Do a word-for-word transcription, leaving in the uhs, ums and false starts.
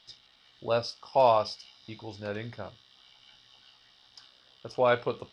less cost equals net income. That's why I put the